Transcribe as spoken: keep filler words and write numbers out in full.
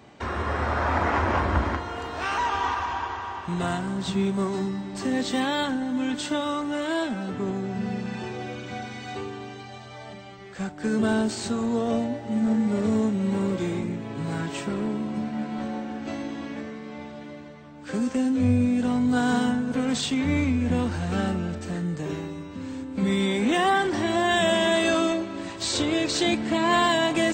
마지못해 잠을 청하고 가끔 알 수 없는 눈물이 나죠. 그댄 이런 나를 싫어할 텐데 미안해요. 씩씩하게